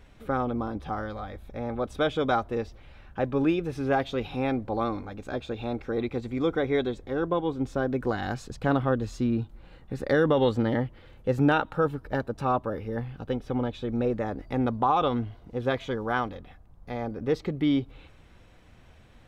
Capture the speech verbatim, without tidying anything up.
found in my entire life. And what's special about this, I believe this is actually hand blown, like it's actually hand created, because if you look right here, there's air bubbles inside the glass. It's kind of hard to see. There's air bubbles in there. It's not perfect at the top right here. I think someone actually made that, and the bottom is actually rounded. And this could be